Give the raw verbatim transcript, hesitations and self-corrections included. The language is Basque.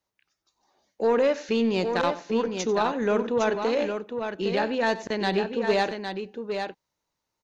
Ore fin eta urtsua lortu arte irabiatzen aritu behar.